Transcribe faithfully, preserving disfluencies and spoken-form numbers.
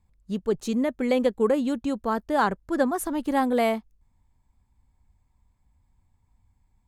இப்போ சின்ன பிள்ளைங்க கூட யூட்யூப் பார்த்து அற்புதமா சமைக்கறாங்களே.